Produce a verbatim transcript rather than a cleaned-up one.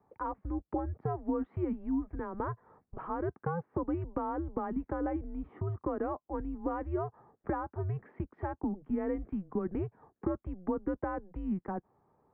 आफ्नो पञ्चवर्षीय योजनामा भारतका सबै बाल बालिकालाई निशुल्क र अनिवार्य प्राथमिक शिक्षाको ग्यारेन्टी गर्ने प्रतिबद्धता दिएका